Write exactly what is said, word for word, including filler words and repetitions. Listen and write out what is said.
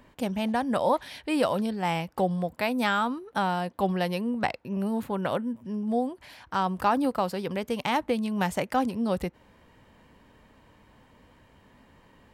campaign đó nữa. Ví dụ như là cùng một cái nhóm, uh, cùng là những bạn những phụ nữ muốn um, có nhu cầu sử dụng dating app đi, nhưng mà sẽ có những người thì